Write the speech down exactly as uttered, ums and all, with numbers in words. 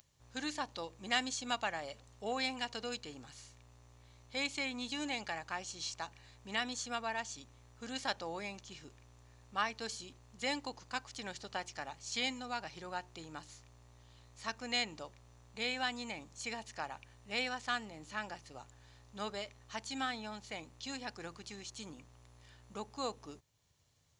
ふるさと南島原へ応援が届いています。へいせいにじゅうねんから開始した南島原市ふるさと応援寄付。毎年全国各地の人たちから支援の輪が広がっています。昨年度、れいわにねんしがつかられいわさんねんさんがつは、延べはちまんよんせんきゅうひゃくろくじゅうななにん、ろくおく